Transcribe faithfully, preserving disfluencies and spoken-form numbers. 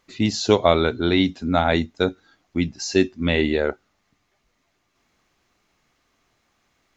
fisso al Late Night with Seth Meyers.